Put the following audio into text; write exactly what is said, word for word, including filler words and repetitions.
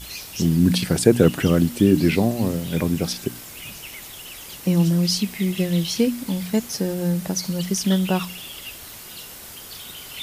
multifacette, à la pluralité des gens, euh, à leur diversité. Et on a aussi pu vérifier, en fait, euh, parce qu'on a fait ce même parcours